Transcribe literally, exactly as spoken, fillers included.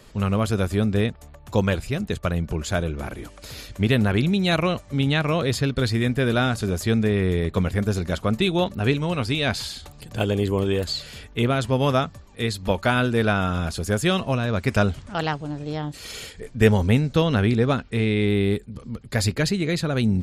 una nueva asociación de comerciantes para impulsar el barrio. Miren, Nabil Miñarro, Miñarro es el presidente de la Asociación de Comerciantes del Casco Antiguo. Nabil, muy buenos días. ¿Qué tal, Denis? Buenos días. Eva Svoboda es vocal de la asociación. Hola, Eva, ¿qué tal? Hola, buenos días. De momento, Nabil, Eva, eh, casi casi llegáis a la veintena